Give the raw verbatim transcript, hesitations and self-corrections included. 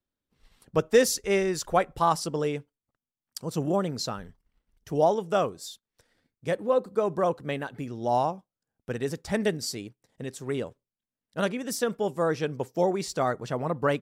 But this is quite possibly, well, it's a warning sign to all of those. Get woke, go broke may not be law, but it is a tendency and it's real. And I'll give you the simple version before we start, which I want to break